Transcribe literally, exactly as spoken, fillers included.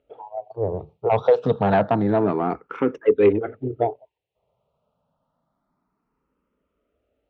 โอ้โฮเราเคยฝึกมาแล้วตอนนี้เราแบบว่าเข้าใจตัวเองมากขึ้นก็